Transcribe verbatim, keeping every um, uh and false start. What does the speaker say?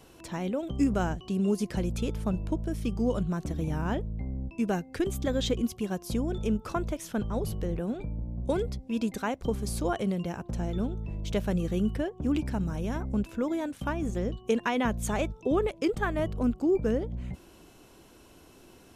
Teilung über die Musikalität von Puppe, Figur und Material, über künstlerische Inspiration im Kontext von Ausbildung und wie die drei ProfessorInnen der Abteilung, Stefanie Rinke, Julika Meyer und Florian Feisel, in einer Zeit ohne Internet und Google